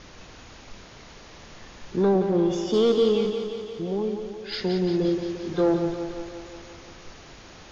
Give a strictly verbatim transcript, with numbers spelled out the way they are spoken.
Новые серии «Мой шумный дом».